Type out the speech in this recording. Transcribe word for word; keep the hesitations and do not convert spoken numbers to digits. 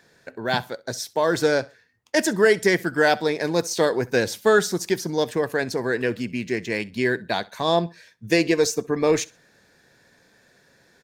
Rafa Esparza. It's a great day for grappling, and let's start with this. First, let's give some love to our friends over at Nogi B J J Gear dot com. They give us the promotion